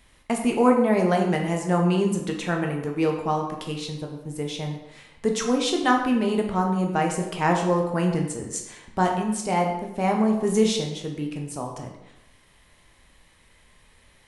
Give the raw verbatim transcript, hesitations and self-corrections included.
As the ordinary layman has no means of determining the real qualifications of a physician, the choice should not be made upon the advice of casual acquaintances, but instead the family physician should be consulted.